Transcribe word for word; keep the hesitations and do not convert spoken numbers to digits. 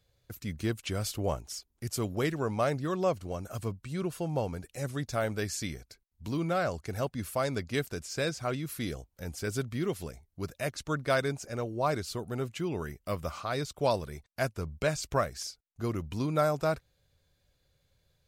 If you give just once, it's a way to remind your loved one of a beautiful moment every time they see it. Blue Nile can help you find the gift that says how you feel and says it beautifully, with expert guidance and a wide assortment of jewelry of the highest quality at the best price. Go to Blue Nile dot com.